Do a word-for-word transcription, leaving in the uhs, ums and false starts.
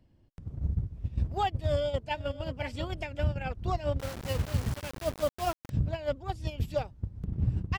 Вот там мы прошли, там выбрал то, то, то, то, просто и все. А